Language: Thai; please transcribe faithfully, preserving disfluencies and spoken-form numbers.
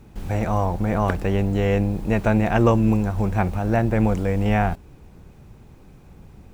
ไม่ออกไม่ออกใจเย็นๆเนี่ยตอนนี้อารมณ์มึงอะหุนหันพลันแล่นไปหมดเลยเนี่ย